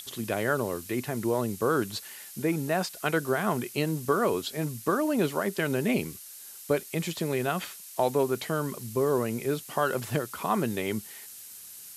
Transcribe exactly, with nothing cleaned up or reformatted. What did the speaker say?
mostly diurnal or daytime-dwelling birds, they nest underground in burrows, and burrowing is right there in their name. But interestingly enough, although the term burrowing is part of their common name,